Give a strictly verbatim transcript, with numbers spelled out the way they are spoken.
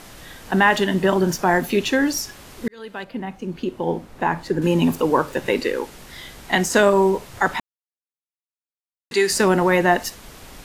imagine and build inspired futures, really by connecting people back to the meaning of the work that they do. And so our passion is to do so in a way that